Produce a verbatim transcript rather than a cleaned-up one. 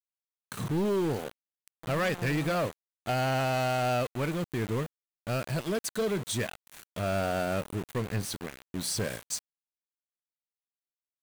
Cool. All right, there you go. Uh, way to go, Theodore. Uh, let's go to Jeff uh, from Instagram, who says,